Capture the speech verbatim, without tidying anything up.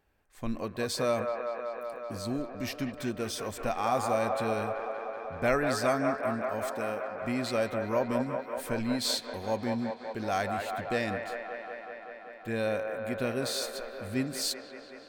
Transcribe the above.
von Odessa so bestimmte, dass auf der A-Seite Barry sang und auf der B-Seite Robin, verließ Robin beleidigt die Band. Der Gitarrist Vince